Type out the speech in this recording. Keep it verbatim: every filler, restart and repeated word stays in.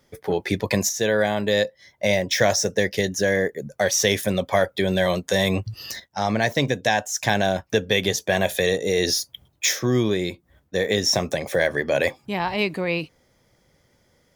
pool. People can sit around it and trust that their kids are are safe in the park doing their own thing. Um, and I think that that's kind of the biggest benefit, is truly there is something for everybody. Yeah, I agree.